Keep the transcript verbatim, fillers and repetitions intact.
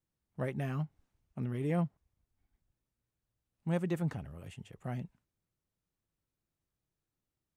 right now on the radio. We have a different kind of relationship, right?